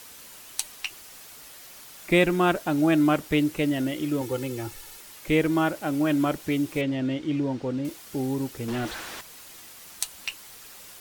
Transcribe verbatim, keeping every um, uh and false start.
Ker mar ang'wen mar piny Kenya ne iluongo ni ng'a? Ker mar ang'wen mar piny Kenya ne iluongo ni Uhuru Kenyatta.